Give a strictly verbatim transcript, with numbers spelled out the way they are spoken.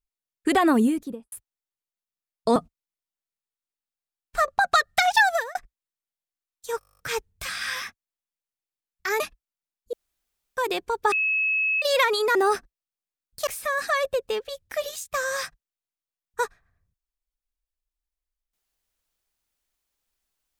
福田の勇気です。お、パ、パパ、大丈夫？よかった。あれ、パでパパ、リラになの。たくさん生えててびっくりした。あ、